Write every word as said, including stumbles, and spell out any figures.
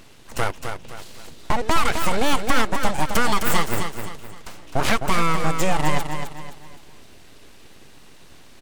امبارح في الليل لعبة الهطولة تخزن وحتى مدير